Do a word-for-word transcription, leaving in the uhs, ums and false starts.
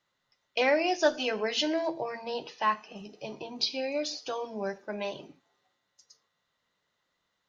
Areas of the original ornate facade and interior stonework remain.